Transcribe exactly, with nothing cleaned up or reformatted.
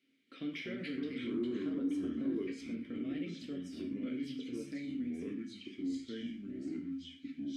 Contrary to Hallett's hypothesis, when providing sources of noise for the same reasons,